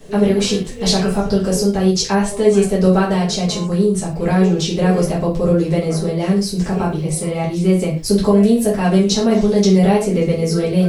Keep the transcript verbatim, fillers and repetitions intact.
Am reușit, așa că faptul că sunt aici astăzi este dovada a ceea ce voința, curajul și dragostea poporului venezuelan sunt capabile să realizeze. Sunt convinsă că avem cea mai bună generație de venezueleni